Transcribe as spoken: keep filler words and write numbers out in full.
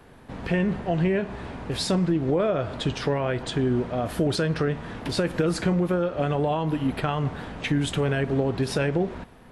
pin on here. If somebody were to try to uh, force entry, the safe does come with a, an alarm that you can choose to enable or disable.